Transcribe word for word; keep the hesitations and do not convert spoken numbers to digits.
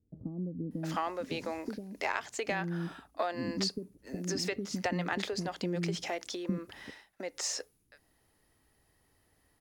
Frauenbewegung der achtziger. Und es wird dann im Anschluss noch die Möglichkeit geben, mit